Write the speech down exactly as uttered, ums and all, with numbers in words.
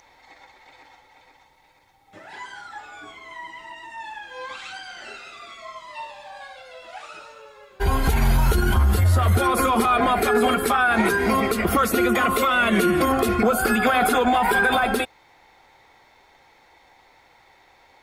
So I ball so hard, motherfuckers wanna find me. The first niggas gotta find me. What's fifty grand to a motherfucker like me?